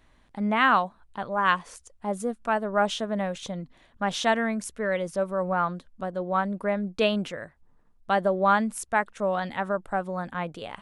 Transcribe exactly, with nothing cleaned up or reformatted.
And now, at last, as if by the rush of an ocean, my shuddering spirit is overwhelmed by the one grim danger, by the one spectral and ever-prevalent idea.